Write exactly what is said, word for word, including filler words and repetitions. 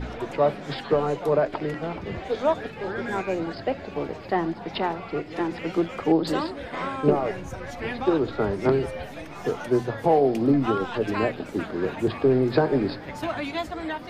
To try to describe what actually happened. But Rockport is now very respectable. It stands for charity, it stands for good causes. No, it's still the same. I mean, there's a whole legion of heavy metal people that are just doing exactly this. So are you guys coming after?